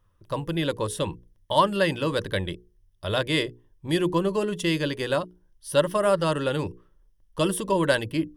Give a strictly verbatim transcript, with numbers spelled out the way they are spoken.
కంపెనీల కోసం ఆన్లైన్లో వెతకండి, అలాగే మీరు కొనుగోలు చేయగలిగేలా సరఫరాదారులను కలుసుకోవడానికి.